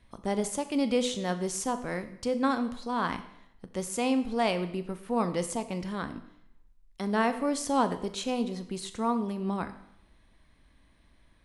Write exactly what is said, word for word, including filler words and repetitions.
that a second edition of this supper did not imply that the same play would be performed a second time, and I foresaw that the changes would be strongly marked.